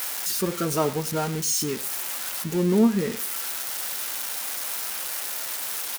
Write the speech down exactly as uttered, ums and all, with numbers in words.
проказав, бо з вами сів. Бо ноги